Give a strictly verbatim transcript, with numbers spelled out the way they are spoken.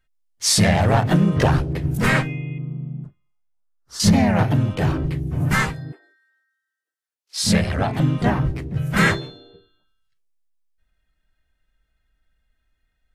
Sarah and Duck. Sarah and Duck. Sarah and Duck.